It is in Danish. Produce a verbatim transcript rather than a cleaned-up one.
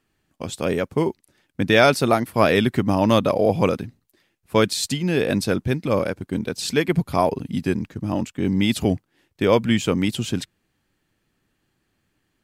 og streger på, men det er altså langt fra alle københavnere, der overholder det. For et stigende antal pendlere er begyndt at slække på kravet i den københavnske metro. Det oplyser metroselskabet.